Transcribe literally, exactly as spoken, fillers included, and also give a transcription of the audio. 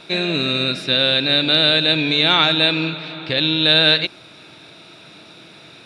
الإنسان ما لم يعلم كلا